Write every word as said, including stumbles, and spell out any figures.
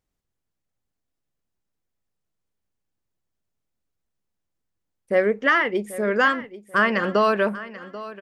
Tebrikler ilk sorudan. Aynen doğru.